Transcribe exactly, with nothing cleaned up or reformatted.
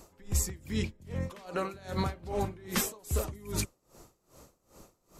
P C V, God don't let my bone be so use.